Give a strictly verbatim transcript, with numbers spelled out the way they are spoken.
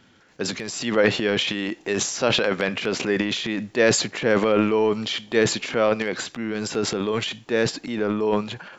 As you can see right here, she is such an adventurous lady. She dares to travel alone. She dares to try out new experiences alone. She dares to eat alone.